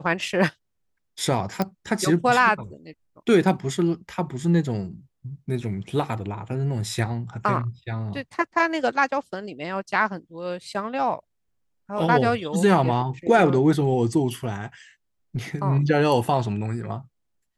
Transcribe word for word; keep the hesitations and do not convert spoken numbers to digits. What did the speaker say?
欢吃。是啊，它它其实不是辣子那种。对，它不是它不是那种那种辣的辣，它是那种香，还非常香啊。对，它它那个辣椒粉里面要加很多香料，还有辣椒油。哦，是这样吗？怪不得为什么我做不出来。你、嗯、你知道要我放什么东西吗？